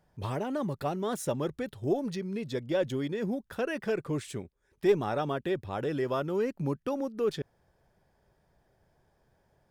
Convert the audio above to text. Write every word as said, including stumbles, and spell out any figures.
ભાડાના મકાનમાં સમર્પિત હોમ જીમની જગ્યા જોઈને હું ખરેખર ખુશ છું. તે મારા માટે ભાડે લેવાનો એક મોટો મુદ્દો છે.